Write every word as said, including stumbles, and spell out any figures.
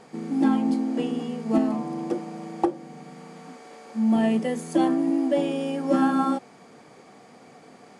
Night be well. May the sun be well.